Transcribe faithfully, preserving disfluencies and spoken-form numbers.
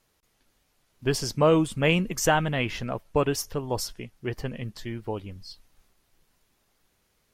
This is Mo's main examination of Buddhist philosophy, written in two volumes.